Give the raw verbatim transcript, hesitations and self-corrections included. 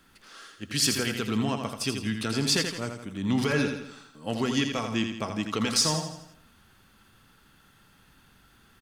Et puis c'est véritablement à partir du quinzième siècle voilà, que des nouvelles envoyées par des, par des commerçants